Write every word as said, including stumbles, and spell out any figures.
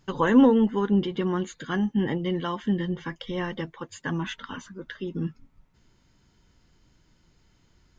Räumung wurden die Demonstranten in den laufenden Verkehr der Potsdamer Straße getrieben.